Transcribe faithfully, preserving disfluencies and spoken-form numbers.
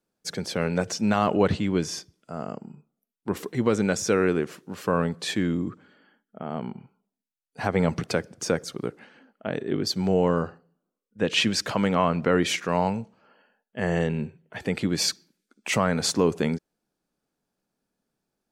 is concerned, that's not what he was. Um, refer- he wasn't necessarily f- referring to um, having unprotected sex with her. I, it was more that she was coming on very strong, and I think he was trying to slow things